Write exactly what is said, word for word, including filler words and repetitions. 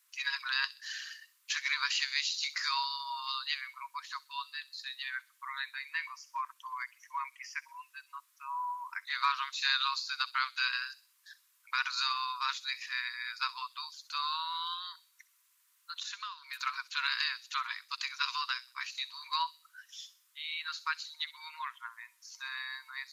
i nagle przegrywa się wyścig o, nie wiem, grubość opony, czy nie wiem, jak to porównać do innego sportu, jakieś ułamki sekundy, no to gdzie ważą się losy naprawdę bardzo ważnych y, zawodów, to no, trzymało mnie trochę wczoraj, wczoraj po tych zawodach właśnie długo i no spać nie było można, więc y, no jest